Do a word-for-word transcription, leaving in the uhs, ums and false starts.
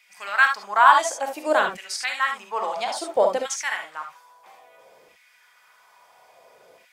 un colorato murales raffigurante lo skyline di Bologna sul ponte Mascarella.